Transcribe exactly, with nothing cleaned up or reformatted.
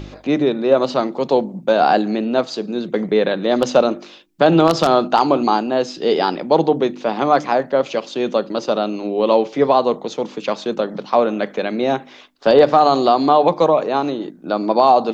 كتير اللي هي مثلا كتب علم النفس بنسبة كبيرة، اللي هي مثلا فن مثلا التعامل مع الناس، يعني برضه بتفهمك حاجات كده في شخصيتك مثلا، ولو في بعض القصور في شخصيتك بتحاول انك ترميها. فهي فعلا لما بقرأ، يعني لما بقعد